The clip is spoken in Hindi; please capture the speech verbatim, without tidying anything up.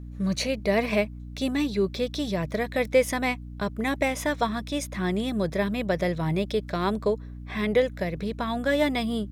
मुझे डर है कि मैं यू.के. की यात्रा करते समय अपना पैसा वहाँ की स्थानीय मुद्रा में बदलवाने के काम को हैंडल कर भी पाऊँगा या नहीं।